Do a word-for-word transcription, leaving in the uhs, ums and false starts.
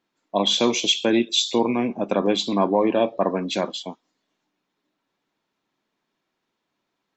Els seus esperits tornen a través d'una boira per venjar-se.